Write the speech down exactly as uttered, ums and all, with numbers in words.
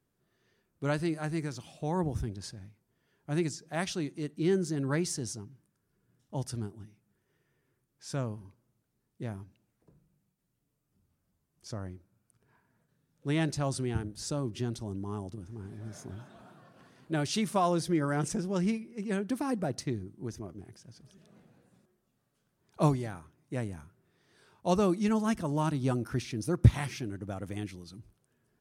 But I think I think that's a horrible thing to say. I think it's actually, it ends in racism, ultimately. So, yeah. Sorry. Leanne tells me I'm so gentle and mild with my... Like, no, she follows me around and says, well, he, you know, divide by two with what Max says. Oh, yeah, yeah, yeah. Although, you know, like a lot of young Christians, they're passionate about evangelism.